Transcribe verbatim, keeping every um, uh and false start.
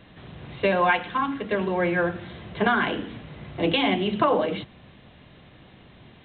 So I talked with their lawyer tonight, and again, he's Polish.